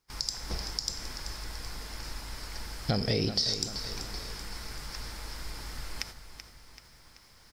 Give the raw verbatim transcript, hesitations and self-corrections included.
I'm eight.